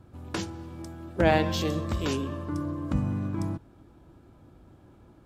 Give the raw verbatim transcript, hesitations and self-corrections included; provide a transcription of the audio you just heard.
Fraction T.